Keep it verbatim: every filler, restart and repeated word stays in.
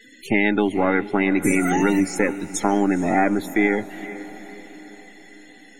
candles while they're playing the game to really set the tone and the atmosphere.